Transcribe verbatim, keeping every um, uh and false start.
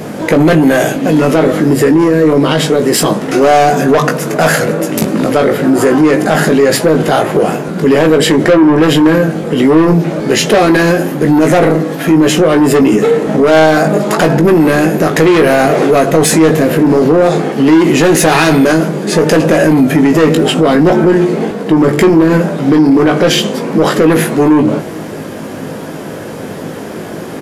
كملنا النظر في الميزانية يوم عشرة ديسمبر والوقت تأخرت، النظر في الميزانية تأخر لأسباب تعرفوها، ولهذا باش نكونوا لجنة اليوم باش تعنى بالنظر في مشروع الميزانية وتقدم لنا تقريرها وتوصيتها في الموضوع لجلسة عامة ستلتئم في بداية الأسبوع المقبل تمكننا من مناقشة مختلف بنود